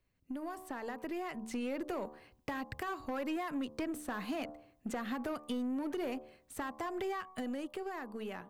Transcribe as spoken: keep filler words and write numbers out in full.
ᱱᱚᱣᱟ ᱥᱟᱞᱟᱫ ᱨᱮᱭᱟᱜ ᱡᱤᱭᱟᱹᱲ ᱫᱚ ᱴᱟᱴᱠᱟ ᱦᱚᱭ ᱨᱮᱭᱟᱜ ᱢᱤᱫᱴᱮᱱ ᱥᱟᱦᱮᱫ ᱡᱟᱦᱟᱸ ᱫᱚ ᱤᱧ ᱢᱩᱫᱽᱨᱮ ᱥᱟᱛᱟᱢ ᱨᱮᱭᱟᱜ ᱟᱹᱱᱟᱹᱭᱠᱟᱹᱣᱮ ᱟᱹᱜᱩᱭᱟ ᱾